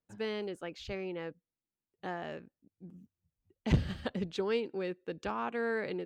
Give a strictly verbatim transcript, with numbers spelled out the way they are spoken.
husband is like sharing a, a, a joint with the daughter, and